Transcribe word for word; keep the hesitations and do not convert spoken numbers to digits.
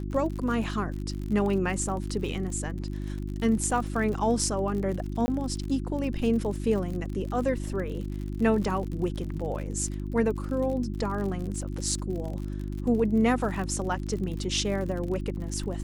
broke my heart, knowing myself to be innocent, and suffering also under the almost equally painful feeling that the other three, no doubt wicked boys, were the curled darlings of the school, who would never have selected me to share their wickedness with